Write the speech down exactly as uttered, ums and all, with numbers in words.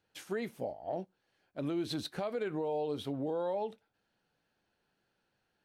free fall and lose its coveted role as the world